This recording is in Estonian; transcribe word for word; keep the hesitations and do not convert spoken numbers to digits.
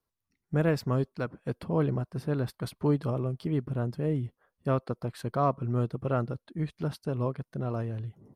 Meresmaa ütleb, et hoolimata sellest, kas puidu all on kivipõrand või ei, jaotatakse kaabel mööda põrandat ühtlaste loogetena laiali.